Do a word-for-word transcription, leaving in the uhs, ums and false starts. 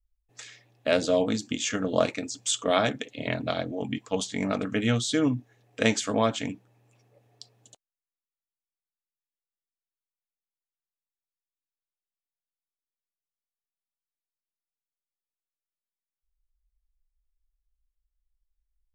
As always, be sure to like and subscribe, and I will be posting another video soon. Thanks for watching.